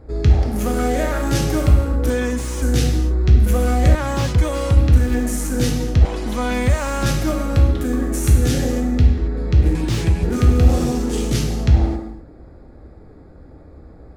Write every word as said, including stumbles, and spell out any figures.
Vai acontecer, vai acontecer, vai acontecer entre nós.